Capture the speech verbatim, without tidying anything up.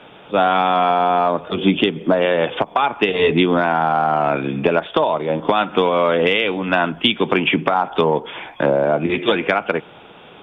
così che eh, fa parte di una, della storia, in quanto è un antico principato eh, addirittura di carattere